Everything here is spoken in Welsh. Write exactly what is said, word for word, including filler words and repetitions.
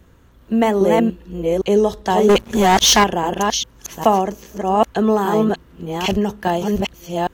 melem, aelodau siarad, ffordd ro ymlaen, cefnogaeth,